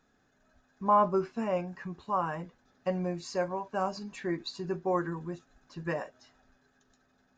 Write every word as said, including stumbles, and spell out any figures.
Ma Bufang complied and moved several thousand troops to the border with Tibet.